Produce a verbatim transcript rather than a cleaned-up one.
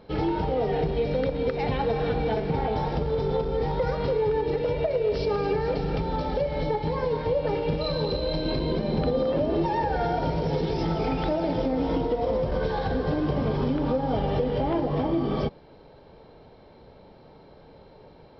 The ability to travel comes at a price. Stop in a little company, Shauna. This is the price you must pay. Control is very beginning. An infinite new world is all enemies.